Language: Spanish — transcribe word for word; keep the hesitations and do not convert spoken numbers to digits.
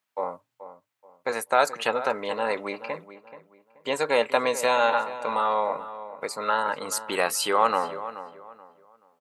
Pues estaba escuchando también a The Weeknd. Pienso que él también se ha tomado pues una inspiración o